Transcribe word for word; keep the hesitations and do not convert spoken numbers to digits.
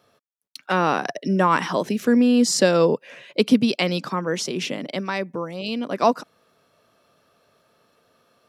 uh not healthy for me. So it could be any conversation in my brain. Like I'll